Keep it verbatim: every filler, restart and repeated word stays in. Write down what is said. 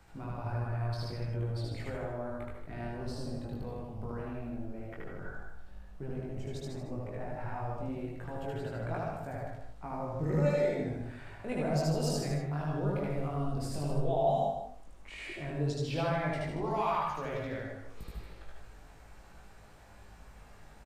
I'm out behind my house again doing some trail work and listening to the book Brain Maker. Really interesting look at how the cultures that are gut affect our brain. Anyway, as I'm listening, I'm working on the stone wall and this giant rock right here.